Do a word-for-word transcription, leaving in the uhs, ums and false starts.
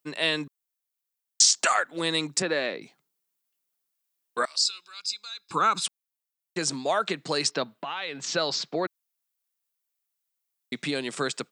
and start winning today. We're also brought to you by Props, his marketplace to buy and sell sports. On your first